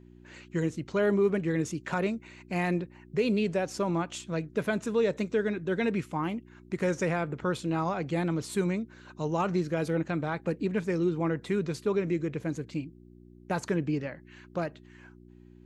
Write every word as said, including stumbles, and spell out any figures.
You're going to see player movement. You're going to see cutting, and they need that so much. Like defensively, I think they're going to they're going to be fine because they have the personnel. Again, I'm assuming a lot of these guys are going to come back, but even if they lose one or two, they're still going to be a good defensive team. That's going to be there. But